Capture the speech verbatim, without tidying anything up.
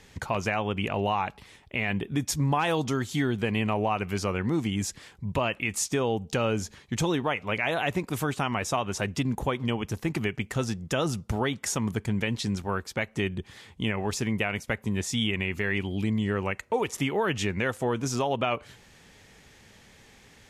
causality a lot, and it's milder here than in a lot of his other movies, but it still does. You're totally right. Like I, I think the first time I saw this, I didn't quite know what to think of it because it does break some of the conventions we're expected. You know, we're sitting down expecting to see in a very linear, like, oh, it's the origin, therefore this is all about